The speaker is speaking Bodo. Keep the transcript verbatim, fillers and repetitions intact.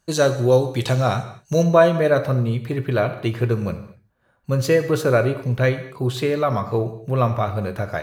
रोजा गुआव बिथाङा मुंबाइ मेराथननि फिरफिला दैखोदोंमोन, मोनसे बोसोरारि खुंथाय खौसे लामाखौ मुलाम्फा होनो थाखाय।